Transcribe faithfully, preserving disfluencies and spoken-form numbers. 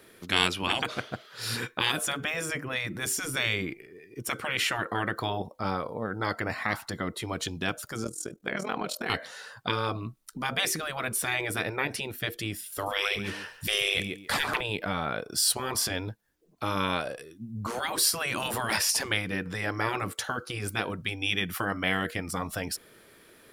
gone as well. uh, so basically, this is a it's a pretty short article. Uh, we're not going to have to go too much in depth because it's there's not much there. Um, but basically, what it's saying is that in nineteen fifty-three, the company uh, Swanson uh, grossly overestimated the amount of turkeys that would be needed for Americans on Thanksgiving.